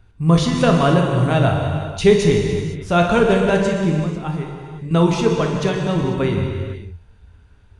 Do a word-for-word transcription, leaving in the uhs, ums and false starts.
म्हशीचा मालक म्हणाला, छे छे, साखळदंडाची किंमत आहे नऊशे पंच्याण्णव रुपये.